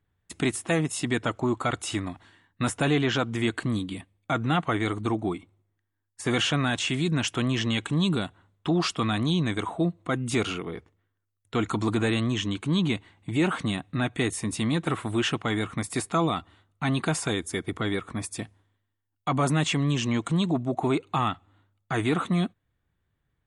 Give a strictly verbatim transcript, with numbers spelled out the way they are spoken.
представить себе такую картину. На столе лежат две книги, одна поверх другой. Совершенно очевидно, что нижняя книга ту, что на ней наверху, поддерживает. Только благодаря нижней книге верхняя на пять сантиметров выше поверхности стола, а не касается этой поверхности. Обозначим нижнюю книгу буквой А, а верхнюю